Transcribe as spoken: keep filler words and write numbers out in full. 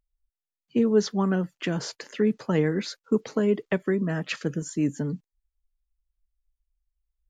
He was one of just three players who played every match for the season.